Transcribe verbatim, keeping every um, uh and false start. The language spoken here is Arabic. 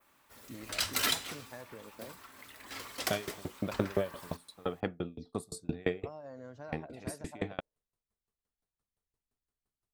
بيحسن حياته يعني فاهم؟ أيوه دخل دماغي خلاص، أنا باحب القصص اللي هي إيه، اه يعني أنا مش عايز يعني مش عايز تحس احرق فيها